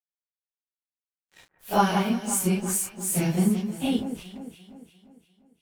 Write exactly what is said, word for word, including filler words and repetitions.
Five, six, seven, eight.